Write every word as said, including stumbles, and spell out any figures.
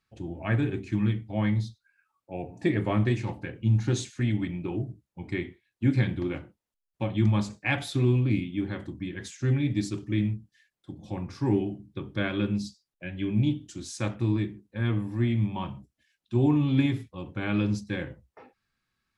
to either accumulate points or take advantage of that interest-free window, okay, you can do that. But you must absolutely, you have to be extremely disciplined to control the balance, and you need to settle it every month. Don't leave a balance there.